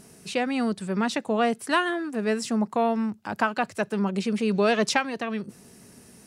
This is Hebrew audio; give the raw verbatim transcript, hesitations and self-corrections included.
האנטישמיות ומה שקורה אצלם, ובאיזשהו מקום הקרקע קצת מרגישים שהיא בוערת שם יותר